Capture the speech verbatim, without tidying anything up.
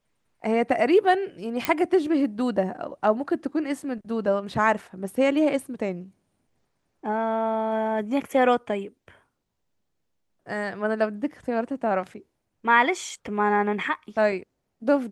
هي تقريبا يعني حاجة تشبه الدودة، او أو ممكن تكون اسم الدودة، مش عارفة، بس هي ليها اسم تاني. آه دي اختيارات طيب. آه ما انا لو اديك اختيارات هتعرفي. معلش، طب ما انا أنا من حقي. طيب، ضفدع.